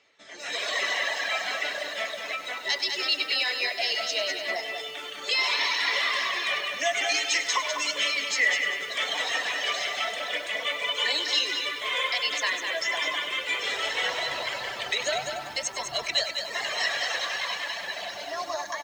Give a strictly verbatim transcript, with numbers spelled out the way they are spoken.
I think you need to be on your A J way. Yeah! Let A J call me A J. Thank you. Anytime, Rosella. Big up? It's cool. Okay, Bill.